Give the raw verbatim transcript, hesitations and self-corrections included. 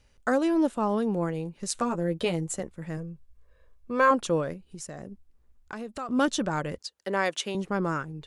Early on the following morning, his father again sent for him. "Mountjoy," he said, "I have thought much about it, and I have changed my mind.